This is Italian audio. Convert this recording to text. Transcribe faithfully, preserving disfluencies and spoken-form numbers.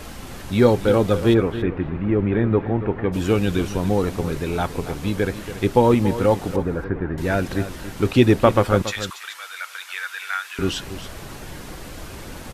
Io ho però davvero sete di Dio, mi rendo conto che ho bisogno del suo amore come dell'acqua per vivere e poi mi preoccupo della sete degli altri. Lo chiede Papa Francesco prima della preghiera dell'Angelus.